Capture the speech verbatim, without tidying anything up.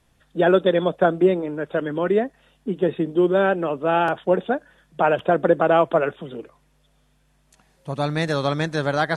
ya lo tenemos también en nuestra memoria y que sin duda nos da fuerza para estar preparados para el futuro. Totalmente, totalmente. Es verdad que